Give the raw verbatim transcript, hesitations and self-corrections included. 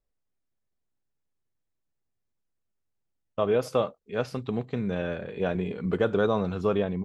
طب يا اسطى يا اسطى انتوا ممكن، آه، يعني بجد بعيد عن الهزار، يعني